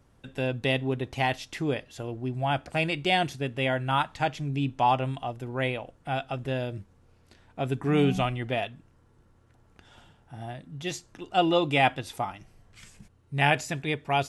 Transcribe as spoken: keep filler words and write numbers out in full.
the bed would attach to it. So we want to plane it down so that they are not touching the bottom of the rail, uh, of the of the grooves mm. on your bed. Uh, just a low gap is fine. Now it's simply a process